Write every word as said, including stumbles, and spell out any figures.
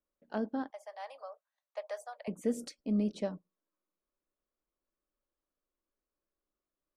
Alba as an animal that does not exist in nature.